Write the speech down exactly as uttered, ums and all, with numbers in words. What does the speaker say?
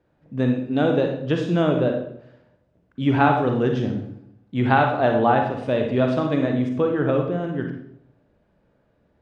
then know that, just know that you have religion. You have a life of faith. You have something that you've put your hope in. You're,